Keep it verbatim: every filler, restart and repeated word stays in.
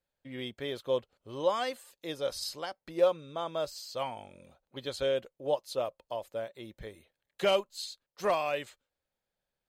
E P is called Life is a Slap Your Mama Song. We just heard What's Up off that E P. Goats Drive